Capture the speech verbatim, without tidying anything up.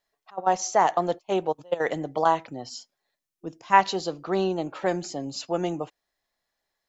How I sat on the table there in the blackness, with patches of green and crimson swimming before